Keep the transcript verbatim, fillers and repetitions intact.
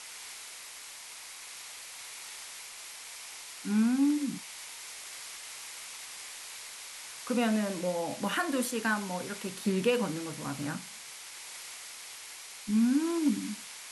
음. 그러면은 뭐 뭐 한두 시간 뭐 이렇게 길게 걷는 거 좋아하세요? 음.